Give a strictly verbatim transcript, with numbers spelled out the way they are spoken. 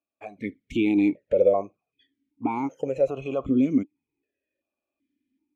la gente tiene, perdón, van a comenzar a surgir los problemas.